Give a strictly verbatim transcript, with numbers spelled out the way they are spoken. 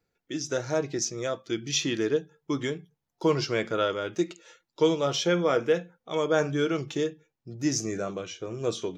Biz de herkesin yaptığı bir şeyleri bugün konuşmaya karar verdik. Konular Şevval'de ama ben diyorum ki Disney'den başlayalım. Nasıl olur?